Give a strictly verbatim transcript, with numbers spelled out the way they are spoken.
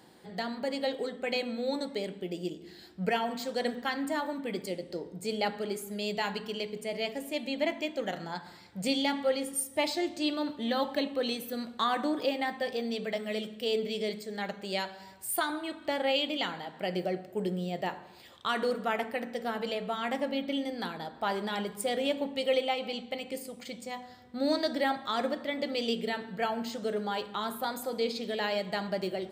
ദമ്പതികൾ ഉൾപ്പെടെ മൂന്ന് പേർ പിടിയിൽ. ബ്രൗൺ ഷുഗറും കഞ്ചാവും പിടിച്ചെടുത്തു. ജില്ലാ പോലീസ് മേധാവിക്ക് ലഭിച്ച രഹസ്യ വിവരത്തെ തുടർന്ന് ജില്ലാ പോലീസ് സ്പെഷ്യൽ ടീമും ലോക്കൽ പോലീസും അടൂർ ഏനാത്ത് എന്നിവിടങ്ങളിൽ കേന്ദ്രീകരിച്ചു നടത്തിയ സംയുക്ത റെയ്ഡിലാണ് പ്രതികൾ കുടുങ്ങിയത്. അടൂർ വടക്കടത്തുകാവിലെ വാടക വീട്ടിൽ നിന്നാണ് പതിനാല് ചെറിയ കുപ്പികളിലായി വിൽപ്പനയ്ക്ക് സൂക്ഷിച്ച മൂന്ന് ഗ്രാം അറുപത്തിരണ്ട് മില്ലിഗ്രാം ബ്രൗൺ ഷുഗറുമായി ആസാം സ്വദേശികളായ ദമ്പതികൾ